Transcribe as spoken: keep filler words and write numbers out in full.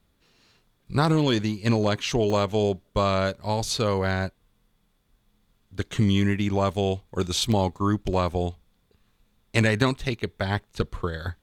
not only the intellectual level, but also at the community level or the small group level. And I don't take it back to prayer.